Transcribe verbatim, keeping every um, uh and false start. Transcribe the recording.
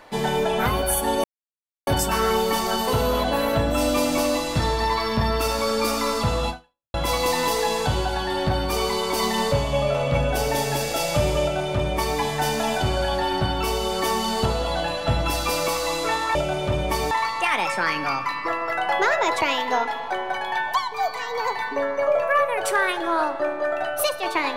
Triangle. Mama triangle. Daddy triangle. Brother triangle. Sister triangle.